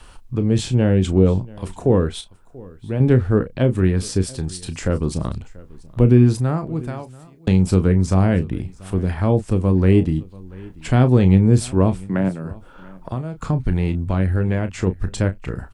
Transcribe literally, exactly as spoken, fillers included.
The missionaries will, of course, render her every assistance to Trebizond, but it is not without feelings of anxiety for the health of a lady traveling in this rough manner, unaccompanied by her natural protector.